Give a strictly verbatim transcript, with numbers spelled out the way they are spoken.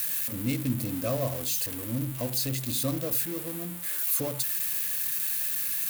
neben den Dauerausstellungen hauptsächlich Sonderführungen, Vorträge